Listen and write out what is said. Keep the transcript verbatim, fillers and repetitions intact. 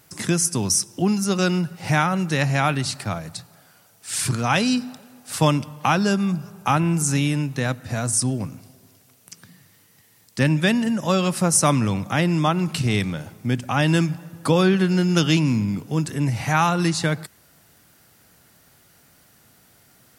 Christus, unseren Herrn der Herrlichkeit, frei von allem Ansehen der Person. Denn wenn in eure Versammlung ein Mann käme mit einem goldenen Ring und in herrlicher